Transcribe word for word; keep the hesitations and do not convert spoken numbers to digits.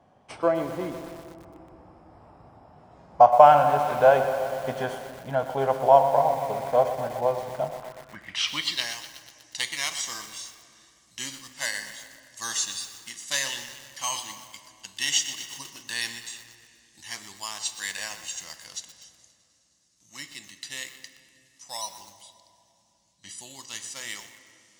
extreme heat. By finding this today, it just, you know, cleared up a lot of problems for the customer as well as the company. We could switch it out, take it out of service, do the repairs, versus it failing, causing additional equipment damage, and having a widespread outage to our customers. We can detect problems before they fail